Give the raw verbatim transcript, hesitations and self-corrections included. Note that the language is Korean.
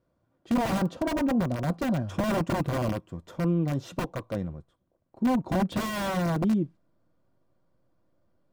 지금 한 천억 원 정도 남았잖아요. 천억 원 좀 더 남았죠. 천 한 십억 가까이 남았죠. 그 검찰이